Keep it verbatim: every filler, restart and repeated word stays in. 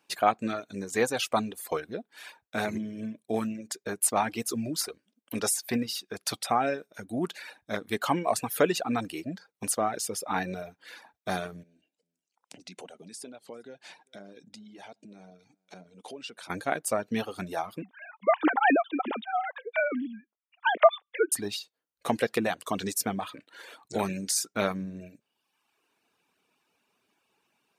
gerade eine, eine sehr, sehr spannende Folge. Ähm, und äh, zwar geht es um Muße. Und das finde ich äh, total äh, gut. Äh, wir kommen aus einer völlig anderen Gegend. Und zwar ist das eine, ähm, die Protagonistin der Folge, äh, die hat eine, äh, eine chronische Krankheit seit mehreren Jahren. Ähm, einfach plötzlich komplett gelähmt, konnte nichts mehr machen. Ja. Und ähm,